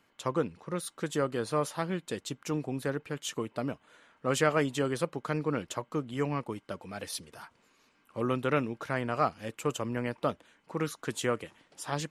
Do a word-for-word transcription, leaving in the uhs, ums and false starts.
적은 쿠르스크 지역에서 사흘째 집중 공세를 펼치고 있다며 러시아가 이 지역에서 북한군을 적극 이용하고 있다고 말했습니다. 언론들은 우크라이나가 애초 점령했던 쿠르스크 지역에 사십